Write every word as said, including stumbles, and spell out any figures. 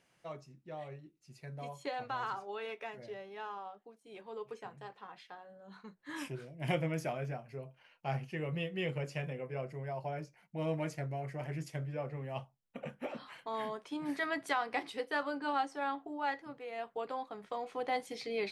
要几要一几千几刀，千吧，跑到几千。我也感对，觉要，估计以后都不想是再爬山了。是的。然后他们想了想说，哎，这个命命和钱哪个比较重要？后来摸了摸钱包，说还是钱比较重要。哦，听你这么讲，感觉在温哥华虽然户外特别活动很丰富，但其实也是。